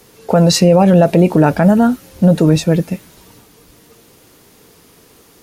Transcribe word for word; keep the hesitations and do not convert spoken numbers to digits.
Cuando se llevaron la película a Canadá, no tuve suerte.